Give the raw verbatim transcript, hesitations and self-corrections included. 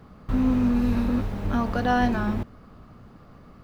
อืมเอาก็ได้นะ